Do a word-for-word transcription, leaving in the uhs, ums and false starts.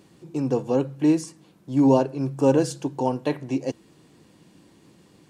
In the workplace, you are encouraged to contact the